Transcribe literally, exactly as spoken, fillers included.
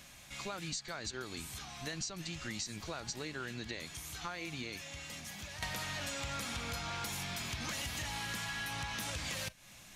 Cloudy skies early, then some decrease in clouds later in the day, high eighty-eight.